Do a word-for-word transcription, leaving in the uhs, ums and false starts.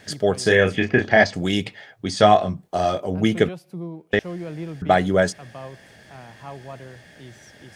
Export sales. Just this past week, we saw a, a, a week so of just to show you a little bit by U S about uh, how water is, is